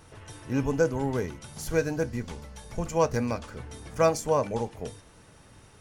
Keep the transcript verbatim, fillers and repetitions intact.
일본 대 노르웨이, 스웨덴 대 미국, 호주와 덴마크, 프랑스와 모로코.